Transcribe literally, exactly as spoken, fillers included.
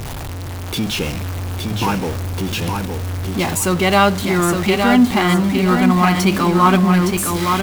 teaching, teaching, Bible, teaching, Bible. Teaching. Yeah, so get out your yeah, so paper and pen. You're going to want to take a lot of notes. Take a lot of